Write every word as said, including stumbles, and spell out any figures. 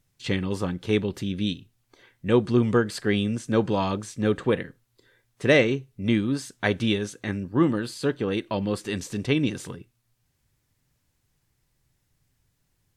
channels on cable T V. No Bloomberg screens, no blogs, no Twitter. Today, news, ideas, and rumors circulate almost instantaneously.